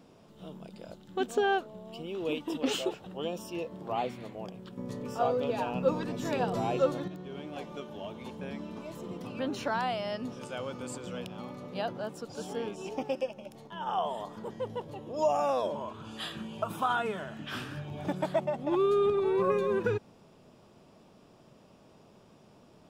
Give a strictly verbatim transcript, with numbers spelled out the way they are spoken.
Oh my god. What's up? Can you wait till it We're gonna see it rise in the morning. We saw oh, it go yeah. down. Over the trail. Over the doing like the vloggy thing. I've been trying. Is that what this is right now? Yep, that's what this Sweet. is. Ow! Whoa! A fire! Woo!